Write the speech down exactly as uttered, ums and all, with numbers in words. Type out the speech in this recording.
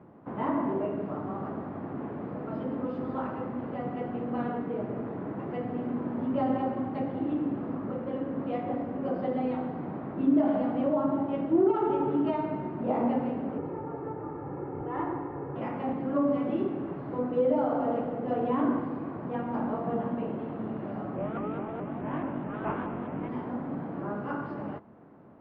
Nah, lebih baik dimaafkan. Maksudnya Rasulullah akan meninggalkan mimbar dia, akan meninggalkan muttaqin berteduh di atas duduk sana yang indah, yang mewah. Dia turun, dia tinggal, dia akan mengikuti. Dan dia akan tolong jadi pembela pada kita yang yang tak apa nak baik ini.